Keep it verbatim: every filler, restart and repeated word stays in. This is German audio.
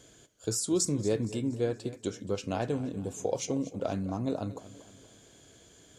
Ressourcen werden gegenwärtig durch Überschneidungen in der Forschung und einen Mangel an